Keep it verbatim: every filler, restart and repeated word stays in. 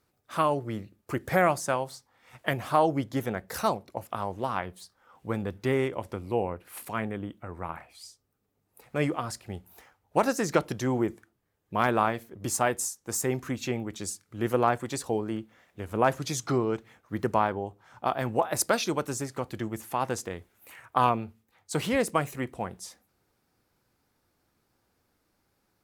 how we prepare ourselves, and how we give an account of our lives when the day of the Lord finally arrives. Now you ask me, what has this got to do with my life besides the same preaching, which is live a life which is holy, live a life which is good, read the Bible, uh, and what, especially what does this got to do with Father's Day? Um, so here's my three points.